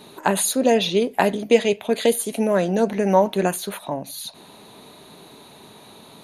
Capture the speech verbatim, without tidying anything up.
à soulager, à libérer progressivement et noblement de la souffrance.